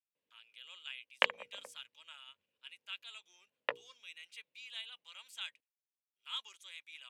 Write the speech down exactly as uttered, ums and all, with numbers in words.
हांगेलो लायटीचो मिटर सारको ना आनी ताका लागून दोन म्हयन्यांचें बील आयलां भरमसाट. ना भरचो हें बील हांव.